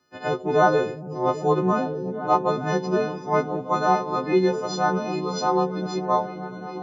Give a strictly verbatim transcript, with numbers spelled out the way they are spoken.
Naturales, la forma, la permete, puede operar la bella façana i la sala principal.